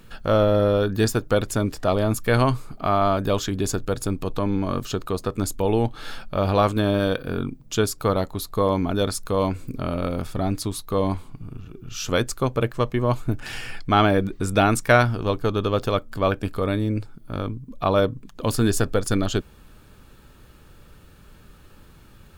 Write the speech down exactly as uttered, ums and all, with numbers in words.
desať percent talianskeho a ďalších desať percent potom všetko ostatné spolu. Hlavne Česko, Rakúsko, Maďarsko, Francúzsko, Švédsko prekvapivo. Máme z Dánska veľkého dodavateľa kvalitných korenín, ale osemdesiat percent našej